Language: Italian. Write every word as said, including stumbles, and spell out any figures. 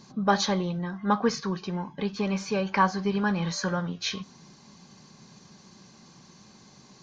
Bacia Lynn, ma quest'ultimo ritiene sia il caso di rimanere solo amici.